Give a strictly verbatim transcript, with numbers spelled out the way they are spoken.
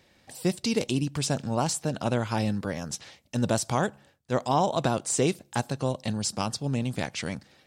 fifty to eighty percent less than other high-end brands. And the best part? They're all about safe, ethical, and responsible manufacturing.